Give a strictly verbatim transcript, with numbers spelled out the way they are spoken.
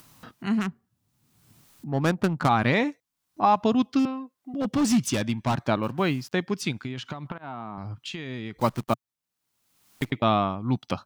Mm-hmm. Moment în care a apărut opoziția din partea lor. Băi, stai puțin, că ești cam prea... Ce e cu atâta luptă?